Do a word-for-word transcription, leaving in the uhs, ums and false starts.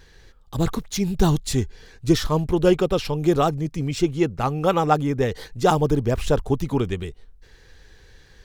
আমার খুব চিন্তা হচ্ছে যে সাম্প্রদায়িকতার সঙ্গে রাজনীতি মিশে গিয়ে দাঙ্গা না লাগিয়ে দেয়, যা আমাদের ব্যবসার ক্ষতি করে দেবে।